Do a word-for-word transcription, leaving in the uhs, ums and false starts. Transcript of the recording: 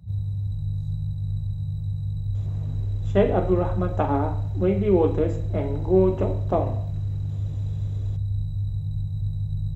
Syed Abdul Rahman Taha, Wendy Walters and Goh Chok Tong.